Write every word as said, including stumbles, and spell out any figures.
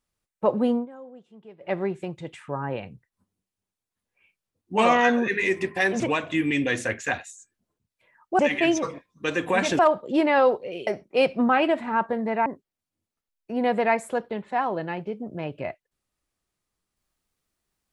but we know we can give everything to trying. Well, and I mean, it depends. What do you mean by success? Well, the thing, so, but the question, felt, you know, it, it might have happened that I, you know, that I slipped and fell and I didn't make it.